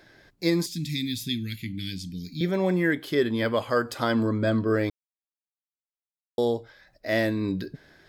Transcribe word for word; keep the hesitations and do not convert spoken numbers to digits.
instantaneously recognizable. Even when you're a kid and you have a hard time remembering and